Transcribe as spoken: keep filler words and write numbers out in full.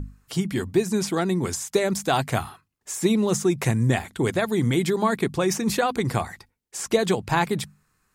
Keep your business running with Stamps dot com. Seamlessly connect with every major marketplace and shopping cart. Schedule package